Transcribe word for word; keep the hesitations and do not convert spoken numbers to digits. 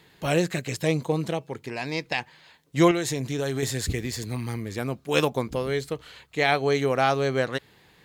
parezca que está en contra, porque la neta, yo lo he sentido, hay veces que dices, no mames, ya no puedo con todo esto, ¿qué hago? He llorado, he berreado.